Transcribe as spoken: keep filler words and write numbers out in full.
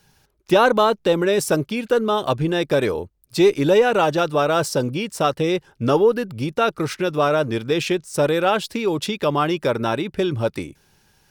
ત્યારબાદ તેમણે 'સંકીર્તન'માં અભિનય કર્યો, જે ઇલૈયારાજા દ્વારા સંગીત સાથે નવોદિત ગીતા કૃષ્ણ દ્વારા નિર્દેશિત સરેરાશથી ઓછી કમાણી કરનારી ફિલ્મ હતી.